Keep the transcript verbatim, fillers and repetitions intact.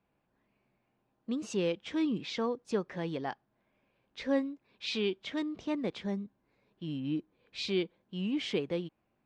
您写春雨收就可以了。春是春天的春，雨是雨水的雨。